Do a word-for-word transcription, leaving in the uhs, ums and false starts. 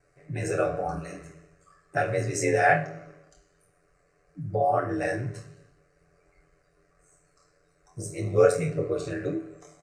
measure of bond length. That means we say that bond length is inversely proportional to